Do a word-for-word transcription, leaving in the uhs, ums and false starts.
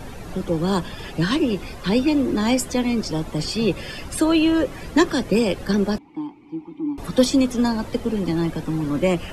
ことはやはり大変ナイスチャレンジだったし、そういう中で頑張ったということが今年につながってくるんじゃないかと思うので、